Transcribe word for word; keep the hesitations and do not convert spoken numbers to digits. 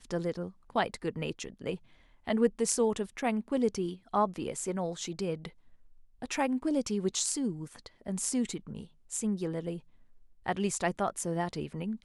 a little, quite good-naturedly, and with the sort of tranquillity obvious in all she did. A tranquillity which soothed and suited me singularly. At least I thought so that evening,